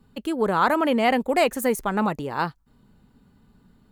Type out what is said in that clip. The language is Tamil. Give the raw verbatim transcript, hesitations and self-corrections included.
ஒரு அரை மணி நேரம் கூட எக்சர்சைஸ் பண்ண மாட்டியா?